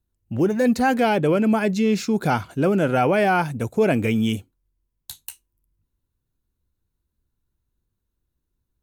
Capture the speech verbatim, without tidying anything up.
Buɗe ɗan taga da wani ma'ajiyin shuka launin rawaya da koren ganye.